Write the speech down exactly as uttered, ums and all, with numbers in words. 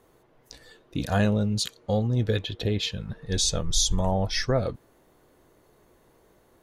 The island's only vegetation is some small shrub.